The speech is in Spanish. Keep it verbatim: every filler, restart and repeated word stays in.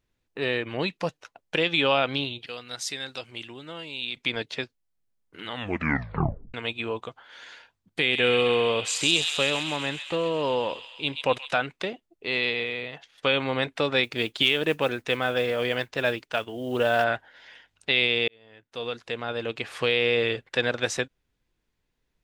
Eh, muy post previo a mí. Yo nací en el dos mil uno y Pinochet no murió, no me equivoco. Pero sí, fue un momento importante. Eh, fue un momento de, de quiebre por el tema de, obviamente, la dictadura, eh, todo el tema de lo que fue tener de ser.